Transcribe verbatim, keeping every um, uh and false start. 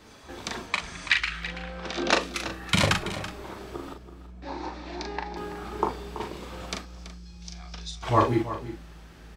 Part we, part we.